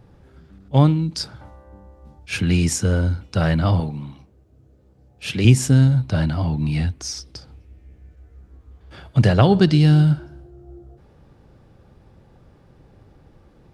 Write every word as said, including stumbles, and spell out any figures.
Und schließe deine Augen. Schließe deine Augen jetzt und erlaube dir,